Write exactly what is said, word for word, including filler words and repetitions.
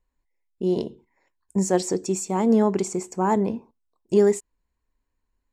I zar su ti sjajni obrisi stvarni ili